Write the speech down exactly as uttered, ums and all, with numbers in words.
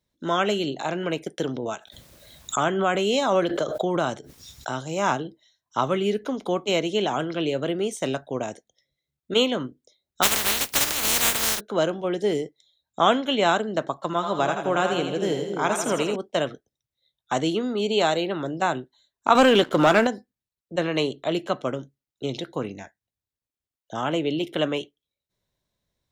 மாலையில் அரண்மனைக்கு திரும்புவாள். ஆண்வாடையே அவளுக்கு கூடாது. ஆகையால் அவள் இருக்கும் கோட்டை அருகில் ஆண்கள் எவருமே செல்லக்கூடாது. மேலும் அவள் வெள்ளிக்கிழமை வரும்பொழுது ஆண்கள் யாரும் இந்த பக்கமாக வரக்கூடாது என்பது அரசனுடைய உத்தரவு. அதையும் மீறி யாரேனும் வந்தால் அவர்களுக்கு மரண தண்டனை அளிக்கப்படும் என்று கூறினார். நாளை வெள்ளிக்கிழமை